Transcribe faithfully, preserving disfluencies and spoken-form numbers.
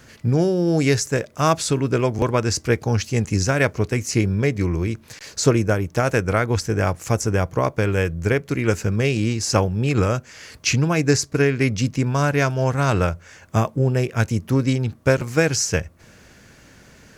Nu este absolut deloc vorba despre conștientizarea protecției mediului, solidaritate, dragoste de a, față de aproapele, drepturile femeii sau milă, ci numai despre legitimarea morală a unei atitudini perverse.